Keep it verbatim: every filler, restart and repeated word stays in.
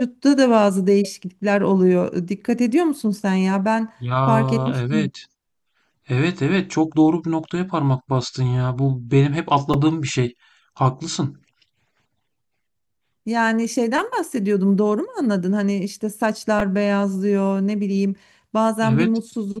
Vücutta da bazı değişiklikler oluyor. Dikkat ediyor musun sen ya? Ben Ya fark etmiştim. evet. Evet evet çok doğru bir noktaya parmak bastın ya. Bu benim hep atladığım bir şey. Haklısın. Yani şeyden bahsediyordum, doğru mu anladın? Hani işte saçlar beyazlıyor, ne bileyim, bazen bir Evet. mutsuzluk